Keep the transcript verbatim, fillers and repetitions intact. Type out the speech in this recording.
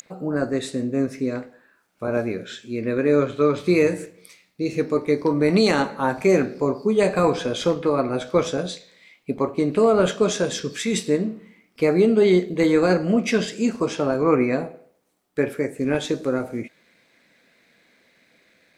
una descendencia para Dios. Y en Hebreos dos diez dice, porque convenía a aquel por cuya causa son todas las cosas, y por quien todas las cosas subsisten, que habiendo de llevar muchos hijos a la gloria, perfeccionarse por aflicción.